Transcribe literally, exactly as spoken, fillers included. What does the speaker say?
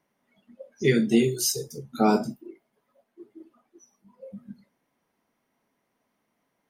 Eu devo ser tocado